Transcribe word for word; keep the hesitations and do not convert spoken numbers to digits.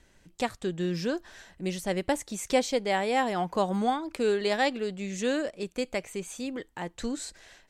carte de jeu, mais je ne savais pas ce qui se cachait derrière et encore moins que les règles du jeu étaient accessibles à tous.